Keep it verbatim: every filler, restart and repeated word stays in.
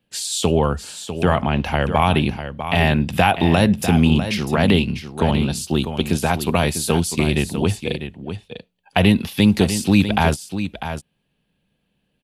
sore, sore throughout my entire, throughout body. My entire body. And that and led to that me led dreading to me going to sleep going because to that's sleep, what I associated, what I associated with, it. with it. I didn't think of didn't sleep think as sleep as